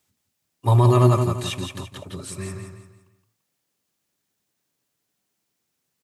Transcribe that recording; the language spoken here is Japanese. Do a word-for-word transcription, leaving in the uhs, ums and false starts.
ままならなくなってしまったってことですね。